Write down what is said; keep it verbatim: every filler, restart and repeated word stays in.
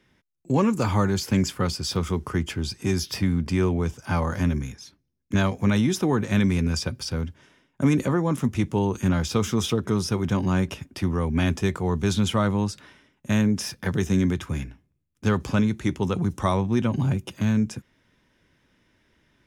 One of the hardest things for us as social creatures is to deal with our enemies. Now, when I use the word enemy in this episode, I mean everyone from people in our social circles that we don't like to romantic or business rivals and everything in between. There are plenty of people that we probably don't like, and